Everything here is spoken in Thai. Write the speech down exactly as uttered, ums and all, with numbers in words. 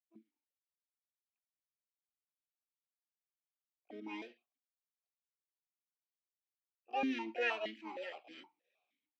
รู้ไหมว่าน้องปลาเป็นข่าวใหญ่นะ